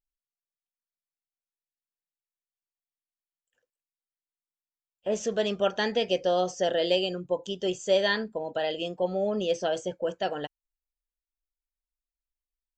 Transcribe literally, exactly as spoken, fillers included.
Es súper importante que todos se releguen un poquito y cedan como para el bien común y eso a veces cuesta con la...